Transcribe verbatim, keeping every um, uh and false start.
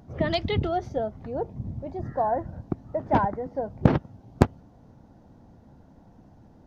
It's connected to a circuit which is called the charger circuit.